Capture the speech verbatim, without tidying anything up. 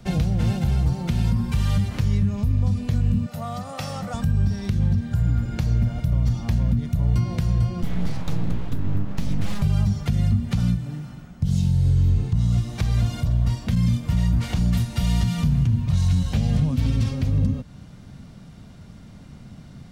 이름 없는 바람대요 내가 떠나버리고 이 바람의 땅을 지금 오늘